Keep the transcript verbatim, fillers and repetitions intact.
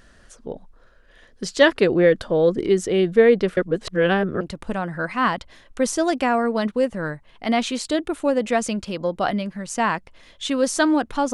This jacket, we are told, is a very different with her. To put on her hat, Priscilla Gower went with her, and as she stood before the dressing table buttoning her sack, she was somewhat puzzled.